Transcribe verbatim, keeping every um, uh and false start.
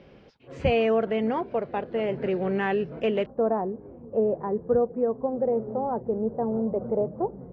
Se ordenó por parte del Tribunal Electoral eh, al propio Congreso a que emita un decreto